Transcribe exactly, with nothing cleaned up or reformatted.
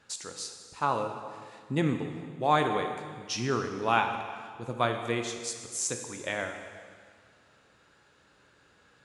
Stress, pallid, nimble, wide-awake, jeering lad with a vivacious but sickly air.